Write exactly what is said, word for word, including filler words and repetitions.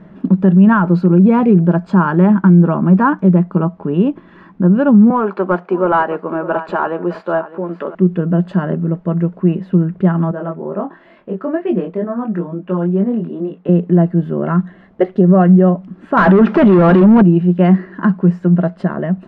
Ho terminato solo ieri il bracciale Andromeda ed eccolo qui, davvero molto particolare come bracciale. Questo è appunto tutto il bracciale, ve lo appoggio qui sul piano da lavoro e come vedete non ho aggiunto gli anellini e la chiusura perché voglio fare ulteriori modifiche a questo bracciale.